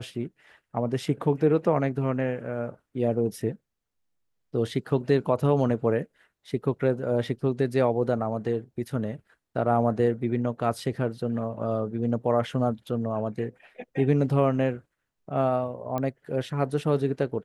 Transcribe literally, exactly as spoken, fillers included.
পাশাপাশি আমাদের শিক্ষকদেরও তো অনেক ধরনের আহ, ইয়া রয়েছে। তো শিক্ষকদের কথাও মনে পড়ে। শিক্ষকরা আহ, শিক্ষকদের যে অবদান আমাদের পিছনে, তারা আমাদের বিভিন্ন কাজ শেখার জন্য, আহ, বিভিন্ন পড়াশোনার জন্য আমাদের বিভিন্ন ধরনের আহ, অনেক সাহায্য সহযোগিতা করছে।